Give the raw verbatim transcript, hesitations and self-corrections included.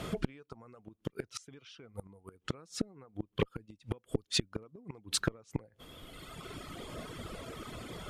При этом она будет, это совершенно новая трасса, она будет проходить в обход всех городов, она будет скоростная.